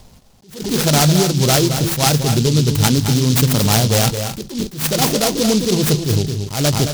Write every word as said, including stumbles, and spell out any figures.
की खराबी और बुराई कुफ्फार के दिलों में बिठाने के लिए उनसे फरमाया गया कि तुम किस तरह खुदा के मुनकिर हो सकते हो, हालांकि